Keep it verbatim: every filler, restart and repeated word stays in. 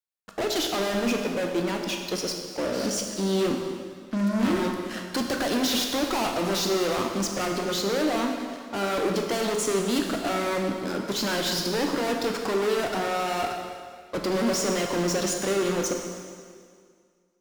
Хочеш, але я можу тебе обійняти, щоб ти заспокоїлась. І mm-hmm. тут така інша штука важлива, насправді важлива. У дітей є цей вік, починаючи з двох років, коли от у мого сина, якому зараз три, його це